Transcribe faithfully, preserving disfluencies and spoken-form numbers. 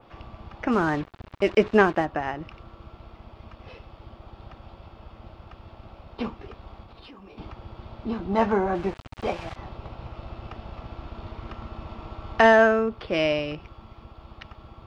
Come on. It, it's not that bad. Stupid human. You'll never understand. Okay.